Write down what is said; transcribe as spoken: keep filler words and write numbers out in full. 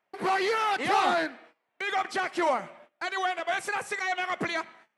For your time. Big up Jack you are. Anyway, the best thing I am going to play.